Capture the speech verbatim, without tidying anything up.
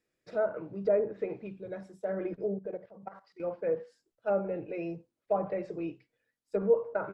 term. We don't think people are necessarily all going to come back to the office permanently five days a week. So what that